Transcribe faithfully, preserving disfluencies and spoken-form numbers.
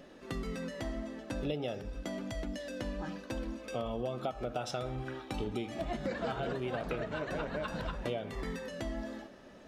Ilan yan? Uh, one cup na tasang tubig. Hahaluin natin. Ayan.